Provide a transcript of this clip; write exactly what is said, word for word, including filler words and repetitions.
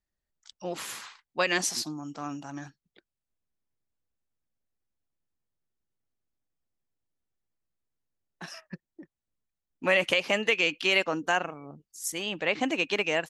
Uf, bueno, eso es un montón también. Bueno, es que hay gente que quiere contar, sí, pero hay gente que quiere quedar